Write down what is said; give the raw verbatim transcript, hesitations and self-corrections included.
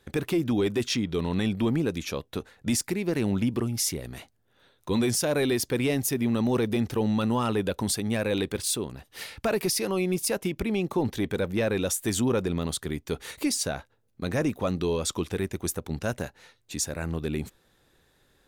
perché i due decidono nel duemiladiciotto di scrivere un libro insieme. Condensare le esperienze di un amore dentro un manuale da consegnare alle persone. Pare che siano iniziati i primi incontri per avviare la stesura del manoscritto. Chissà, magari quando ascolterete questa puntata ci saranno delle informazioni.